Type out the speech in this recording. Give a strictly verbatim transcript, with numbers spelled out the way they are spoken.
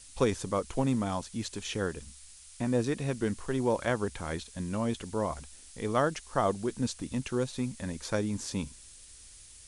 place about twenty miles east of Sheridan, and as it had been pretty well advertised and noised abroad, a large crowd witnessed the interesting and exciting scene.